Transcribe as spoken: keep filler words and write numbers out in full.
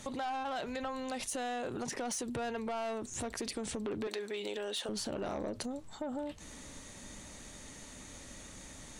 Náhle jenom nechce nad klasy B, nebo fakt teď v oblibě, kdyby někdo začal se nadávat.